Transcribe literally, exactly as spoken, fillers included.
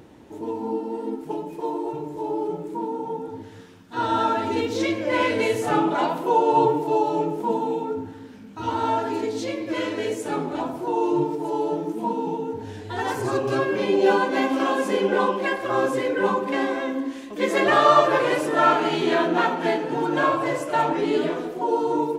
Diese Laube ist Maria, nach den Wunder ist Maria.